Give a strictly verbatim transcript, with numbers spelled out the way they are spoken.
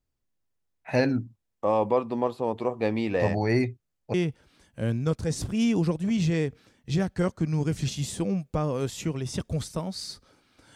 حلو. اه برضو مرسى مطروح جميلة طب يعني. وايه؟ Et euh, notre esprit, aujourd'hui, j'ai, j'ai à cœur que nous réfléchissions par- euh, sur les circonstances